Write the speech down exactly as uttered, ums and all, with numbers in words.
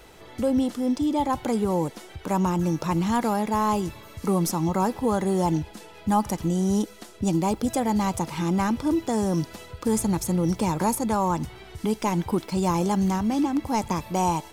โดยมีพื้นที่ได้รับประโยชน์ประมาณ หนึ่งพันห้าร้อย ไร่รวมสองร้อยครัวเรือนนอกจากนี้ยังได้พิจารณาจัดหาน้ำเพิ่มเติมเพื่อสนับสนุนแก่ราษฎรด้วยการขุดขยายลำน้ำแม่น้ำแควตากแดด